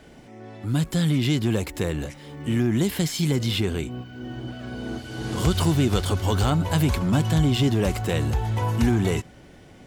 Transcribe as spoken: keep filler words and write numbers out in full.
Matin léger de Lactel, le lait facile à digérer. Retrouvez votre programme avec Matin léger de Lactel, le lait